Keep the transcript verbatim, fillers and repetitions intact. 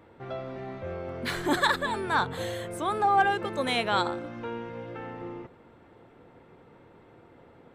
なんな、そんな笑うことねえが。